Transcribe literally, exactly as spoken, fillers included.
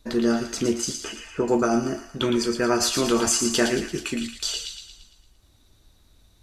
de l'arithmétique urbaine, dont les opérations de racines carrées et cubiques.